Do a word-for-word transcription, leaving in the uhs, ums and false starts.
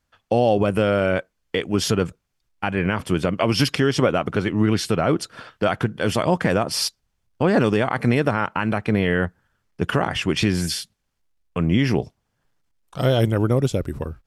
or whether it was sort of added in afterwards. I, I was just curious about that because it really stood out that I could, I was like, okay, that's, oh yeah, no, they are, I can hear the hat and I can hear the crash, which is unusual. I, I never noticed that before.